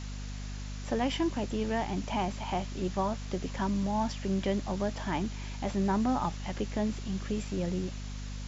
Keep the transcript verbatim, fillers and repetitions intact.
Selection criteria and tests have evolved to become more stringent over time as the number of applicants increased yearly.